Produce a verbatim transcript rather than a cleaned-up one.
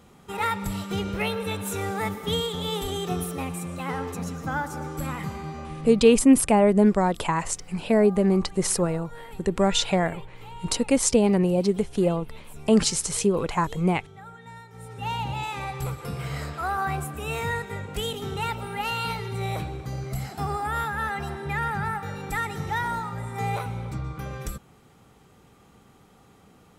So Jason scattered them broadcast and harried them into the soil with a brush harrow and took his stand on the edge of the field, anxious to see what would happen next.